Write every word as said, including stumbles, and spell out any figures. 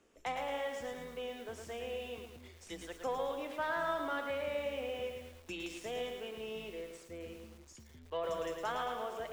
Hasn't been the same since the cold you found my day. We said we needed space, but all we found was the